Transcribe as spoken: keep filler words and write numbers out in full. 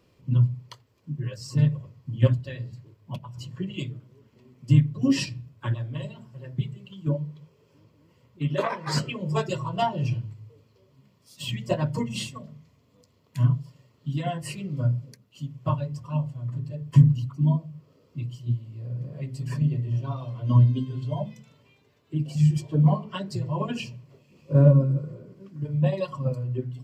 Non, de la Sèvre niortaise en particulier, des Bouches à la mer, à la baie d'Aiguillon. Et là aussi, on voit des ravages suite à la pollution. Hein. Il y a un film qui paraîtra, enfin peut-être publiquement, et qui euh, a été fait il y a déjà un an et demi, deux ans, et qui justement interroge euh, le maire de